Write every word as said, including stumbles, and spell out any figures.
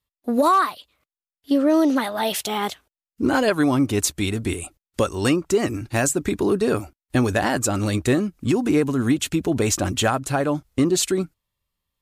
Why? You ruined my life, Dad. Not everyone gets B two B, but LinkedIn has the people who do. And with ads on LinkedIn, you'll be able to reach people based on job title, industry,